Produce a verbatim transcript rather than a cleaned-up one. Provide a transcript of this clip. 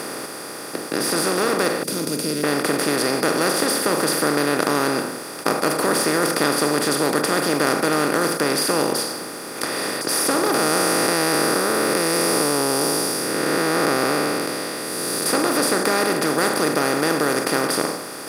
This is a little bit complicated and confusing, but let's just focus for a minute on, of course, the Earth Council, which is what we're talking about, but on Earth-based souls. Some of Some of us are guided directly by a member of the council.